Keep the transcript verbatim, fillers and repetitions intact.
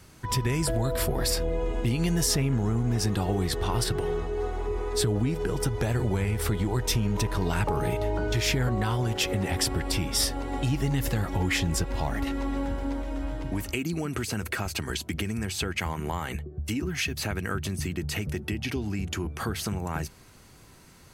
Today's workforce, being in the same room isn't always possible. So we've built a better way for your team to collaborate, to share knowledge and expertise, even if they're oceans apart. With eighty-one percent of customers beginning their search online, dealerships have an urgency to take the digital lead to a personalized